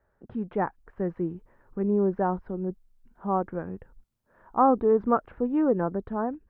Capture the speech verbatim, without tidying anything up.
"Thank you, Jack," says he, when he was out on the hard road. "I'll do as much for you another time.